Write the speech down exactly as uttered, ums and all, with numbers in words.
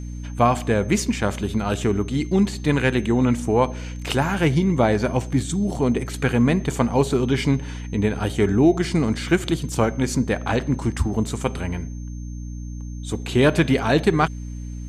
warf der wissenschaftlichen Archäologie und den Religionen vor, klare Hinweise auf Besuche und Experimente von Außerirdischen in den archäologischen und schriftlichen Zeugnissen der alten Kulturen zu verdrängen. So kehrte die alte Macht